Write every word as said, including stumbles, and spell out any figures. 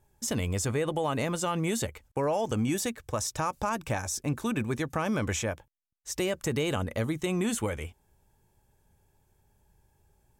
Listening is available on Amazon Music for all the music plus top podcasts included with your Prime membership. Stay up to date on everything newsworthy